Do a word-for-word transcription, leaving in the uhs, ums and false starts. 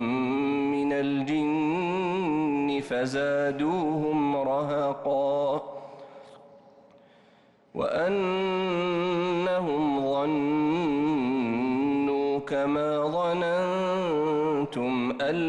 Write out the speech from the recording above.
من الجن فزادوهم رهقا وأنهم ظنوا كما ظننتم أن